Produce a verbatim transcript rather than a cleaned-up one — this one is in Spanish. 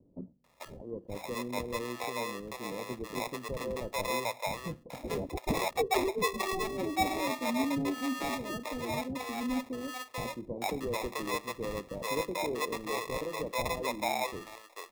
Diablo, casi a mí me lo he dicho la niña, si no, que yo creo que el perro de la calle. Así son coyotes que yo quisiera acá. Fíjate que en los cerros de acá hay linces.